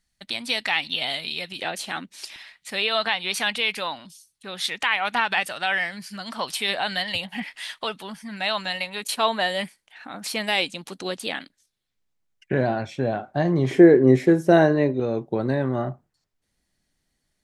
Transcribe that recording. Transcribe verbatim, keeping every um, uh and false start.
边界感也也比较强，所以我感觉像这种就是大摇大摆走到人门口去按门铃，或者不是没有门铃就敲门，好，现在已经不多见了。是啊，是啊，哎，你是你是在那个国内吗？